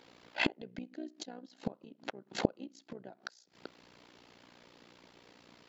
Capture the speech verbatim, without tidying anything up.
had the biggest jumps for it for its products.